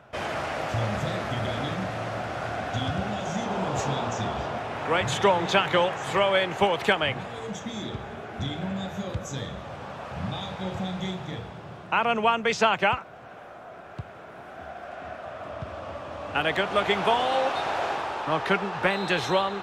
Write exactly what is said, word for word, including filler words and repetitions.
Great strong tackle, throw in forthcoming. Aaron Wan-Bissaka. And a good looking ball. Oh, couldn't bend his run.